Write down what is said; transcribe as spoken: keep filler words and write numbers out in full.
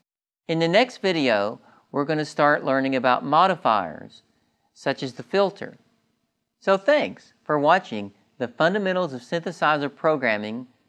In the next video, we're going to start learning about modifiers, such as the filter. So thanks for watching the Fundamentals of Synthesizer Programming